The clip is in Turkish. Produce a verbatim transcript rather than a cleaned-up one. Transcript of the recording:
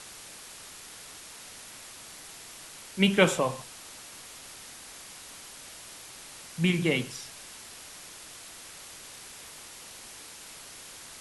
Microsoft, Bill Gates.